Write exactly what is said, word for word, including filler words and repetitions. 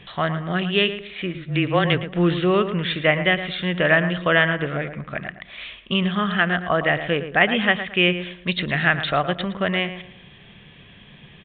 خانوما یک چیز لیوان بزرگ نوشیدنی دستشونه دارن میخورن و درایو میکنن. اینها همه عادتهای بدی هست که میتونه هم چاقتون کنه